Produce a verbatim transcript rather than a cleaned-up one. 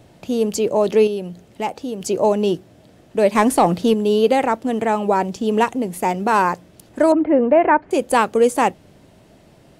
ทีม Geodream และทีม Geonic โดยทั้งสองทีมนี้ได้รับเงินรางวัลทีมละ หนึ่งแสน บาทรวมถึงได้รับสิทธิ์จากบริษัท